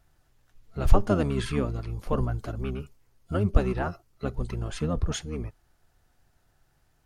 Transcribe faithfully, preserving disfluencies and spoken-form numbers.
La falta d'emissió de l'informe en termini no impedirà la continuació del procediment.